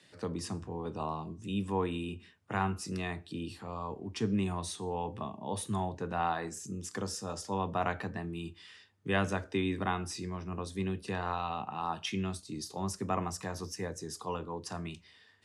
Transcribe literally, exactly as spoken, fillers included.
to by som povedal, vývoji v rámci nejakých uh, učebných osôb, osnov, teda aj skrz Slova Bar Academy, viac aktivít v rámci možno rozvinutia a činnosti Slovenskej barmanskej asociácie s kolegovcami.